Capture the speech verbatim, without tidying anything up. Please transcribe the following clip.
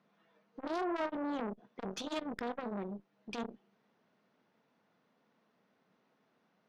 No one knew the D M government did